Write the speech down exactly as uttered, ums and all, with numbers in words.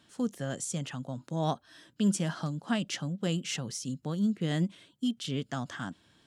负责现场广播，并且很快成为首席播音员，一直到他